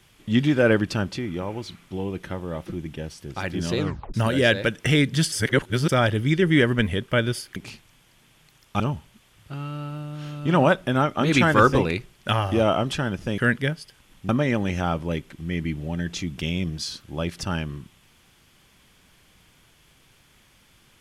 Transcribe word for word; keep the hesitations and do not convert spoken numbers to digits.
You do that every time, too. You always blow the cover off who the guest is. I do, do you know say Not yet, say? But hey, just to this aside, have either of you ever been hit by this? I know. Uh, you know what? And I, I'm maybe trying verbally. To think, uh, yeah, I'm trying to think. Current guest? I may only have like maybe one or two games, lifetime.